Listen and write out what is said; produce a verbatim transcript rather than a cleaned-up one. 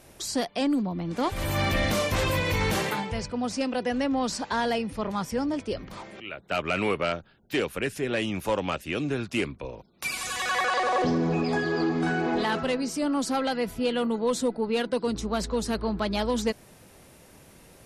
en un momento. Antes, como siempre, atendemos a la información del tiempo. La tabla nueva te ofrece la información del tiempo. La previsión nos habla de cielo nuboso cubierto con chubascos acompañados de